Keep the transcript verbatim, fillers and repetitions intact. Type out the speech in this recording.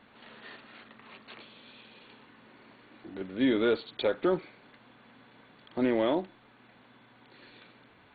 Good view of this detector. Honeywell.